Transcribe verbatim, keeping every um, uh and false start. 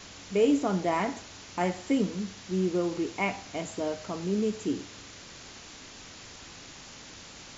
Based on that, I think we will react as a community.